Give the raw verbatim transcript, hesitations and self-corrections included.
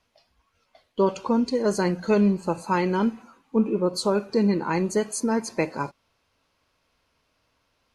Dort konnte er sein Können verfeinern und überzeugte in den Einsätzen als Backup.